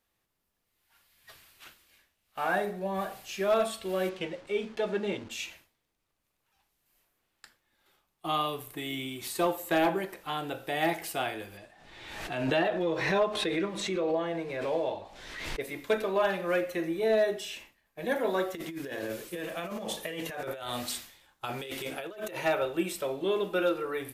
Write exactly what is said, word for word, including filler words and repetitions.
I want just like an eighth of an inch of the self fabric on the back side of it. And that will help so you don't see the lining at all. If you put the lining right to the edge, I never like to do that. On almost any type of valance I'm making, I like to have at least a little bit of the